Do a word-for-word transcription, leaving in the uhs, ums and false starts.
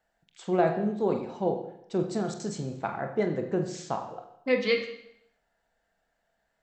出来工作以后，就这样事情反而变得更少了。那就直接